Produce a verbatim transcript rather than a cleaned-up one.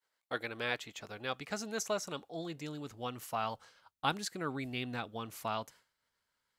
are going to match each other. Now, because in this lesson I'm only dealing with one file, I'm just going to rename that one file